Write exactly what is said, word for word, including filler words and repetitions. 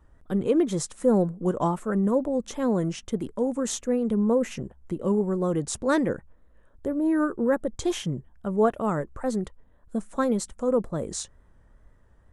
An Imagist film would offer a noble challenge to the overstrained emotion, the overloaded splendor, the mere repetition of what are at present the finest photoplays.